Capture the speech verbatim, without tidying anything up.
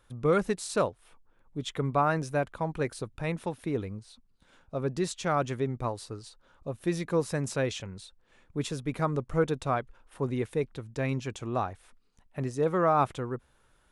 Birth itself, which combines that complex of painful feelings, of a discharge of impulses, of physical sensations, which has become the prototype for the effect of danger to life, and is ever after